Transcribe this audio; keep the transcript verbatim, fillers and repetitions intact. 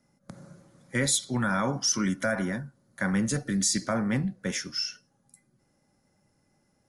És una au solitària que menja principalment peixos.